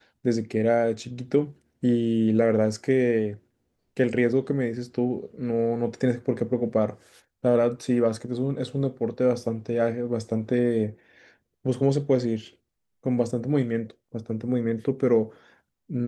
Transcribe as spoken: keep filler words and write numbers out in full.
desde que era chiquito y la verdad es que, que el riesgo que me dices tú no, no te tienes por qué preocupar. La verdad, sí, básquet es un, es un deporte bastante ágil, bastante, pues, ¿cómo se puede decir? Con bastante movimiento, bastante movimiento, pero